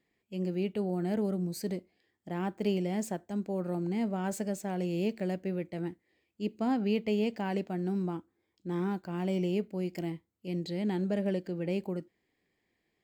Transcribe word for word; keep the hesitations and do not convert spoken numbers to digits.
எங்கள் வீட்டு ஓனர் ஒரு முசுடு. ராத்திரியில் சத்தம் போடுறோம்னு வாசகசாலையே கிளப்பி விட்டவன் இப்போ வீட்டையே காலி பண்ணும்பான். நான் காலையிலேயே போய்க்கிறேன் என்று நண்பர்களுக்கு விடை கொடு